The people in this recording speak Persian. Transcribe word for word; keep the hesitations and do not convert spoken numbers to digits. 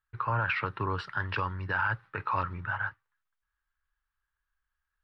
که کارش را درست انجام می‌دهد به کار می‌برد.